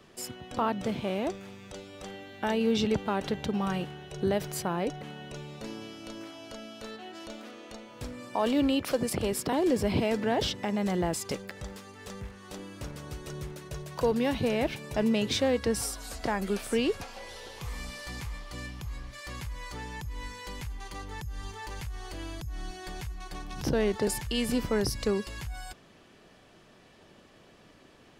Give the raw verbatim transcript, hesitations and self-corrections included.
Part the hair. I usually part it to my left side. All you need for this hairstyle is a hairbrush and an elastic. Comb your hair and make sure it is tangle free. So it is easy for us to